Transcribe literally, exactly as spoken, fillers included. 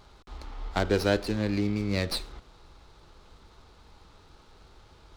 Обязательно ли менять?